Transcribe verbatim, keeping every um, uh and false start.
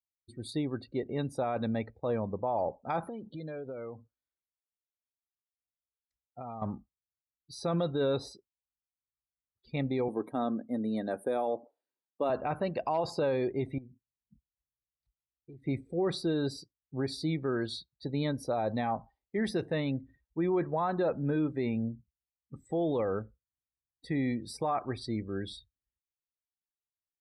receiver to get inside and make a play on the ball. I think, you know, though, um, some of this can be overcome in the N F L, but I think also if he if he forces receivers to the inside. Now, here's the thing: we would wind up moving Fuller to slot receivers,